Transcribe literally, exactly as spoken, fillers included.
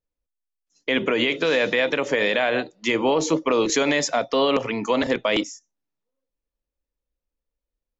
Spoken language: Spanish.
El proyecto de Teatro Federal llevó sus producciones a todos los rincones del país.